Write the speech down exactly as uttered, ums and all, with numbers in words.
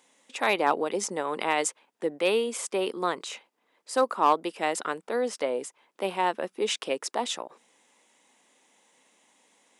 tried out what is known as the Bay State Lunch, so called because on Thursdays they have a fish cake special.